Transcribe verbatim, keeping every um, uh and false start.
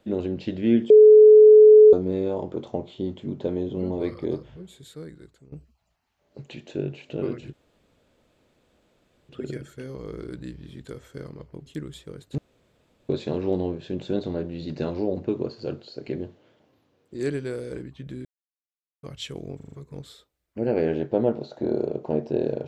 dans une petite ville, tu ta mère, un peu tranquille, tu loues ta Ouais, maison avec. euh, bah, ouais, c'est ça, exactement. tu te. Tu te. Ouais, Tu trucs à te- faire, euh, des visites à faire, bah, tranquille aussi, rester. quoi, si un jour on a envie, c'est une semaine, si on a envie de visiter un jour, on peut, quoi, c'est ça, le- c'est ça qui est bien. Et elle, elle a l'habitude de partir où en vacances? Voilà, voyager pas mal parce que euh, quand on était